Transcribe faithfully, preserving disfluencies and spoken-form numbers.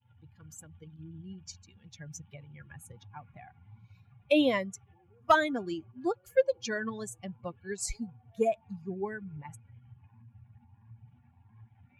becomes something you need to do in terms of getting your message out there. And finally, look for the journalists and bookers who get your message.